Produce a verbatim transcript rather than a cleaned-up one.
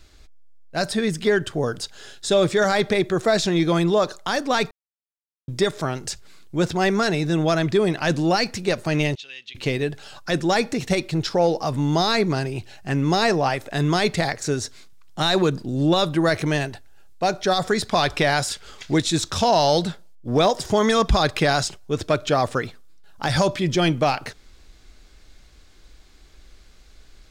That's who he's geared towards. So if you're a high-paid professional, you're going, look, I'd like to be different with my money than what I'm doing. I'd like to get financially educated. I'd like to take control of my money and my life and my taxes. I would love to recommend Buck Joffrey's podcast, which is called Wealth Formula Podcast with Buck Joffrey. I hope you join Buck.